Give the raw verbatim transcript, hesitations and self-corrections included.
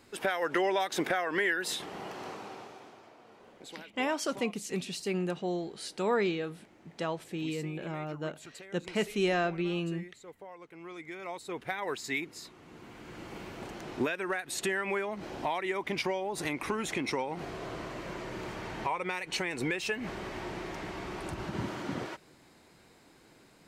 Power door locks and power mirrors. I also think it's interesting, the whole story of Delphi and uh, the the Pythia being so far looking really good. Also power seats, leather wrapped steering wheel, audio controls and cruise control, automatic transmission.